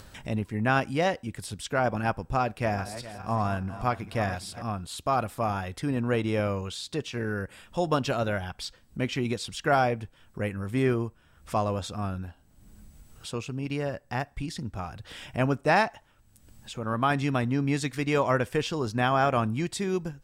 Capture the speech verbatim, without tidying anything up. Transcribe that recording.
And if you're not yet, you can subscribe on Apple Podcasts, on Pocket Casts, on Spotify, TuneIn Radio, Stitcher, a whole bunch of other apps. Make sure you get subscribed, rate and review. Follow us on social media at PiecingPod. And with that, I just want to remind you my new music video, Artificial, is now out on YouTube.